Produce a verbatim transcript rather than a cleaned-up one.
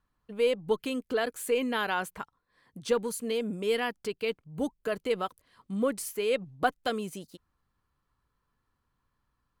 Railway booking clerk سے ناراض تھا جب اس نے میرا ٹکٹ بک کرتے وقت مجھ سے بدتمیزی کی۔